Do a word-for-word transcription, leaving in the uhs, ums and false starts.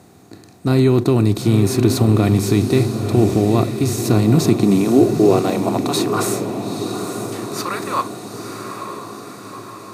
内容等に起因する損害について当方は一切の責任を負わないものとします。